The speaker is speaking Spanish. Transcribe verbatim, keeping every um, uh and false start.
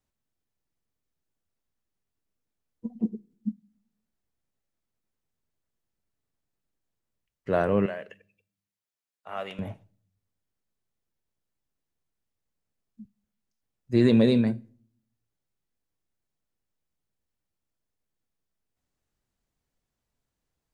Claro, la... Ah, dime. Sí, dime, dime.